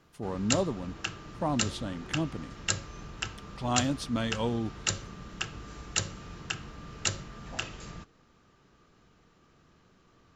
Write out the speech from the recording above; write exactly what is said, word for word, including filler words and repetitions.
for another one from the same company. Clients may owe